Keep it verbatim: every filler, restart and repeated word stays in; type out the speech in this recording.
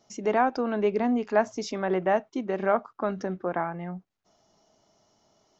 considerato uno dei grandi classici maledetti del rock contemporaneo.